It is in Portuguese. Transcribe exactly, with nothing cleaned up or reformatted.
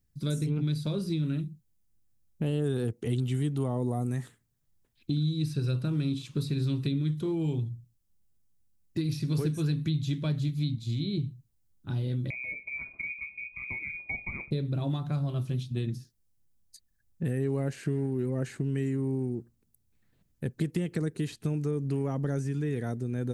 Tu vai ter que comer Sim. sozinho, né? É, é individual lá, né? Isso, exatamente. Tipo assim, eles não têm muito. Tem- Se você, por Pois, exemplo, pedir pra dividir, aí é quebrar o macarrão na frente deles. é, eu acho, eu acho meio. É porque tem aquela questão do, do abrasileirado, né?